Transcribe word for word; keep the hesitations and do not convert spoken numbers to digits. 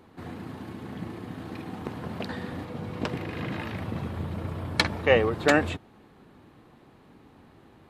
Okay, we're turning.